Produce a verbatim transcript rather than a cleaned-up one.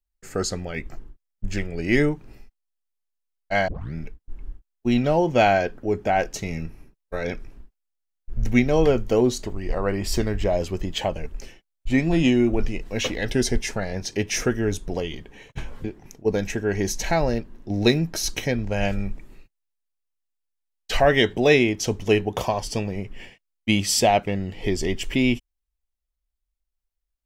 for some like Jing Liu. And we know that with that team, right? We know that those three already synergize with each other. Jing Liu, when, the, when she enters her trance, it triggers Blade. It will then trigger his talent. Lynx can then target Blade, so Blade will constantly be sapping his H P.